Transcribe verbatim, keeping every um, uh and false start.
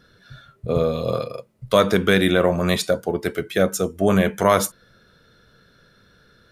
toate berile românești apărute pe piață, bune, proaste,